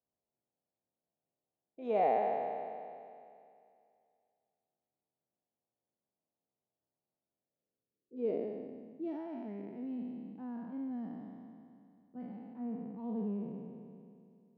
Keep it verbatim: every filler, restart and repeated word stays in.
Yeah. Yeah. Yeah, I agree. I mean, uh, in the like, I all the games